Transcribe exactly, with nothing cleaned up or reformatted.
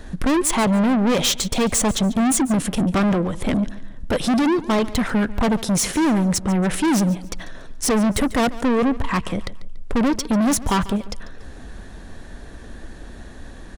The prince had no wish to take such an insignificant bundle with him, but he didn't like to hurt Puddockie's feelings by refusing it, so he took up the little packet, put it in his pocket,